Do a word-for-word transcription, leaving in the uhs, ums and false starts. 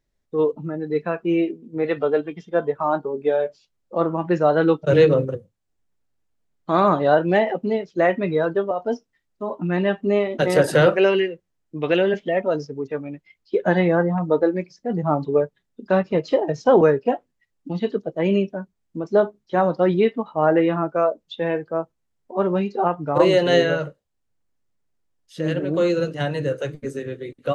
तो मैंने देखा कि मेरे बगल में किसी का देहांत हो गया है और वहां पे ज्यादा लोग थे अरे नहीं। बाप रे। हाँ यार, मैं अपने फ्लैट में गया जब वापस, तो मैंने अपने अच्छा अ, अच्छा। बगल वाले बगल वाले फ्लैट वाले से पूछा मैंने कि अरे यार, यहाँ बगल में किसका देहांत हुआ है, तो कहा कि अच्छा ऐसा हुआ है क्या, मुझे तो पता ही नहीं था। मतलब क्या बताओ, ये तो हाल है यहाँ का, शहर का। और वही तो आप गांव वही में है ना चले जाओ। यार, हम्म शहर में हम्म। कोई इतना ध्यान नहीं देता किसी पे भी।